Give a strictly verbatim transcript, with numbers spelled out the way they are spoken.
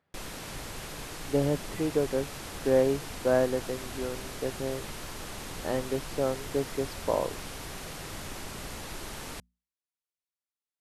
They had three daughters, Grace, Violet and June Catherine, and a son, Cassius Paul.